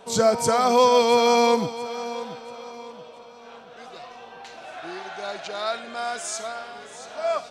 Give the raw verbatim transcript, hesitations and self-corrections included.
حجتهم